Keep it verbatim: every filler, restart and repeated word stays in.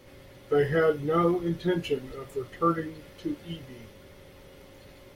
They had no intention of returning to Eby.